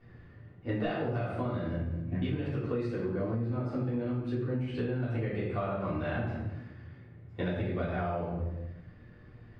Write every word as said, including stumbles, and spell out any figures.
And that will have fun in it. Mm-hmm. Even if the place that we're going is not something that I'm super interested in, I think I get caught up on that. And I think about how